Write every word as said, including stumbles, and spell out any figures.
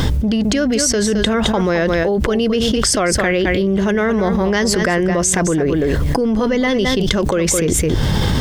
দ্বিতীয় বিশ্বযুদ্ধৰ সময়ত ঔপনিৱেশিক চৰকাৰে ইন্ধনৰ মহঙা যোগান বচাবলৈ কুম্ভমেলা নিষিদ্ধ কৰিছিল।